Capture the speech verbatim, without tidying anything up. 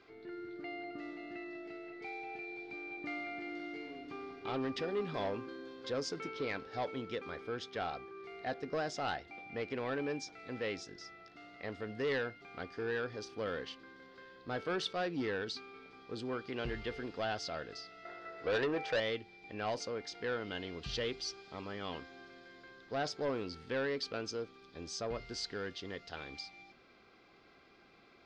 On returning home, Joseph DeCamp helped me get my first job at the Glass Eye, making ornaments and vases. And from there, my career has flourished. My first five years was working under different glass artists, learning the trade and also experimenting with shapes on my own. Glass blowing was very expensive and somewhat discouraging at times.